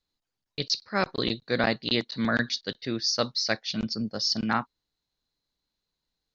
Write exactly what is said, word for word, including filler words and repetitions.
It's probably a good idea to merge the two subsections in the synopsis.